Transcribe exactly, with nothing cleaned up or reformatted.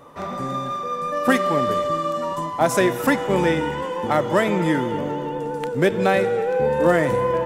Frequently, I say frequently, I bring you midnight rain.